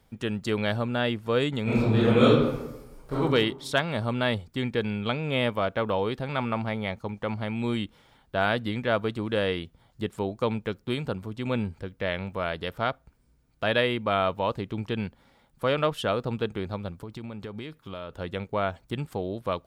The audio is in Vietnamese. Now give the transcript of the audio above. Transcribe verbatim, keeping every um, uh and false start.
Trình chiều ngày hôm nay với những thưa quý vị, sáng ngày hôm nay, chương trình Lắng nghe và trao đổi tháng năm năm hai không hai không đã diễn ra với chủ đề Dịch vụ công trực tuyến Thành phố Hồ Chí Minh, thực trạng và giải pháp. Tại đây, bà Võ Thị Trung Trinh, Phó Giám đốc Sở Thông tin Truyền thông Thành phố Hồ Chí Minh cho biết là thời gian qua, chính phủ và